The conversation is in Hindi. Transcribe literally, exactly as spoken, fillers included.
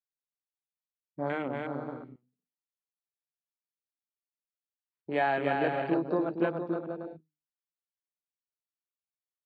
हाँ यार मतलब तू तो मतलब